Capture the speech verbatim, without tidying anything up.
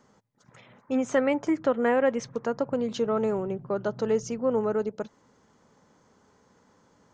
Inizialmente il torneo era disputato con il girone unico, dato l'esiguo numero di partite.